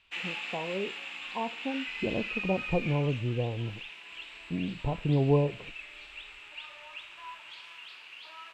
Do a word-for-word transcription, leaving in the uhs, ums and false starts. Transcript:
follow often. Yeah, let's talk about technology then. Perhaps in your work,